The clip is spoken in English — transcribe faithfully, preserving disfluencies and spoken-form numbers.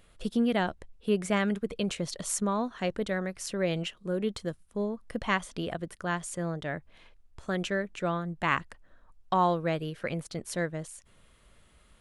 Picking it up, he examined with interest a small hypodermic syringe loaded to the full capacity of its glass cylinder, plunger drawn back, all ready for instant service.